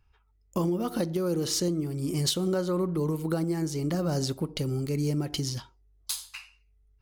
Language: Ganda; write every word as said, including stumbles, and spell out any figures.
Omubaka Joel Ssenyonyi ensonga z'oludda oluvuganya nze ndaba azikutte mu ngeri ematiza.